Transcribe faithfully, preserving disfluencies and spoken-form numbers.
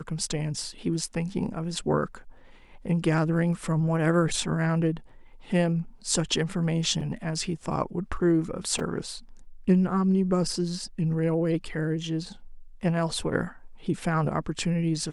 circumstance, he was thinking of his work and gathering from whatever surrounded him such information as he thought would prove of service. In omnibuses, in railway carriages, and elsewhere, he found opportunities